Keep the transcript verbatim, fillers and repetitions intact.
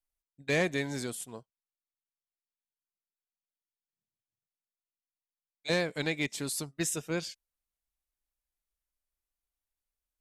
D. Deniz yosunu. E. Öne geçiyorsun. Bir sıfır.